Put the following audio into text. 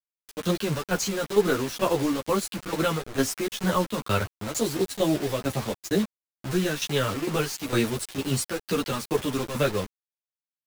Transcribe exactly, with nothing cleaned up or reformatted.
Początkiem wakacji na dobre rusza ogólnopolski program Bezpieczny Autokar, na co zwrócą uwagę fachowcy, wyjaśnia lubelski wojewódzki inspektor transportu drogowego.